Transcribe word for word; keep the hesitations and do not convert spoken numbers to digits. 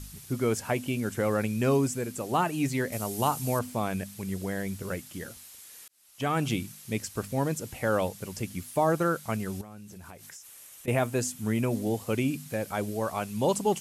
who goes hiking or trail running knows that it's a lot easier and a lot more fun when you're wearing the right gear. Janji makes performance apparel that'll take you farther on your runs and hikes. They have this merino wool hoodie that I wore on multiple